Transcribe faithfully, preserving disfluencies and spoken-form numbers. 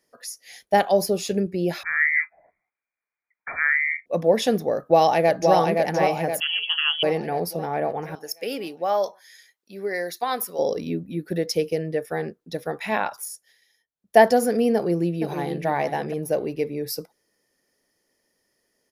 works. That also shouldn't be how abortions work. Well, I got drunk well, I got and drunk, I had I, got, I didn't know, so now I don't want to have this baby. Well, you were irresponsible. You you could have taken different different paths. That doesn't mean that we leave you high and dry. That means that we give you support.